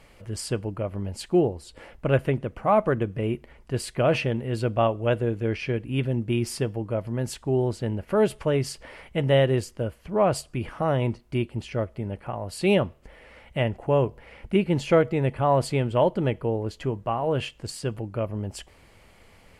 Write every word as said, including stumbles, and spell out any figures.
the civil government schools. But I think the proper debate discussion is about whether there should even be civil government schools in the first place, and that is the thrust behind deconstructing the Colosseum. And, quote, deconstructing the Colosseum's ultimate goal is to abolish the civil government schools.